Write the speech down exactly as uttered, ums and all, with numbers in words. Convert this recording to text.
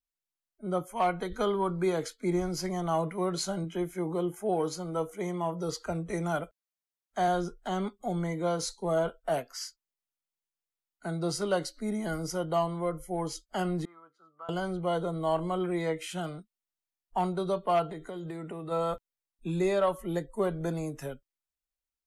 The particle would be experiencing an outward centrifugal force in the frame of this container as m omega square x, and this will experience a downward force mg, which is balanced by the normal reaction onto the particle due to the layer of liquid beneath it.